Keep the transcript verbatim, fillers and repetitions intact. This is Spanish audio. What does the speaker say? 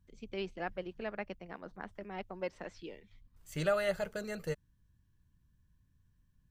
si te viste la película para que tengamos más tema de conversación. Sí, la voy a dejar pendiente.